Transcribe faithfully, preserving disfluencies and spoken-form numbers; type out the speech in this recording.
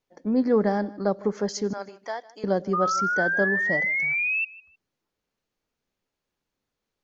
millorant la professionalitat i la diversitat de l'oferta.